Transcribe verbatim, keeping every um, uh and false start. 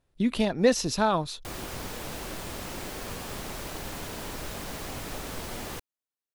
You can't miss his house.